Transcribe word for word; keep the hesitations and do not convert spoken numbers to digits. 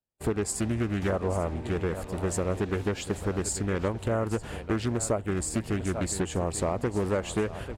فلسطینی که دیگر رو هم گرفت. وزارت بهداشت فلسطین اعلام کرد رژیم صهیونیستی که بیست و چهار ساعت گذشته